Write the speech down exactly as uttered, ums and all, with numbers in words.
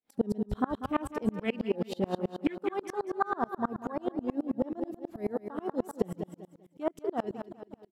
Women podcast and radio show. You're going to love my brand new Women of Prayer Bible study. Get to know the